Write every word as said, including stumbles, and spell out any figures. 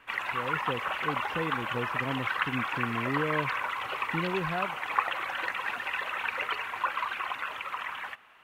close, like insanely close. It almost didn't seem real. You know, we have